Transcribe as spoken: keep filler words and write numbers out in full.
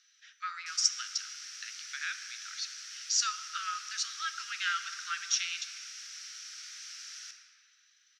Mario Salento. Thank you for having me, Darcy. So, um, there's a lot going on with climate change.